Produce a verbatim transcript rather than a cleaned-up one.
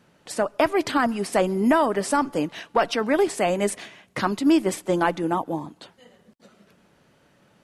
So every time you say no to something, what you're really saying is, come to me, this thing I do not want.